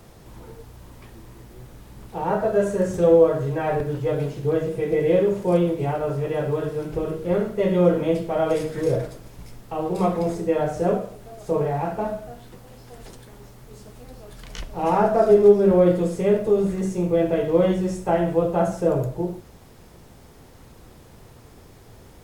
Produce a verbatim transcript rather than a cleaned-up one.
A ata da sessão ordinária do dia vinte e dois de fevereiro foi enviada aos vereadores anteriormente para a leitura. Alguma consideração sobre a ata? A ata de número oitocentos e cinquenta e dois está em votação.